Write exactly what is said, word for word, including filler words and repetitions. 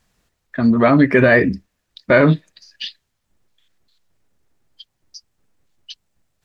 كان بيبقى عامل كده عادي، فاهم.